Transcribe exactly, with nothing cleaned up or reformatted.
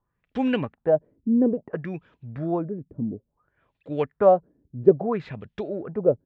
ꯄꯨꯝꯅꯃꯛꯇ ꯅꯨꯃꯤꯠ ꯑꯗꯨ ꯕꯣꯜꯗꯨꯗ ꯊꯝꯃꯨ꯫ ꯀꯣꯔꯠꯇ ꯖꯒꯣꯏ ꯁꯥꯕ ꯇꯣꯛꯎ ꯑꯗꯨꯒ